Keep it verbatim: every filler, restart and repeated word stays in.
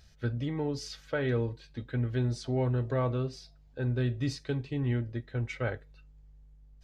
The demos failed to convince Warner Brothers and they discontinued the contract.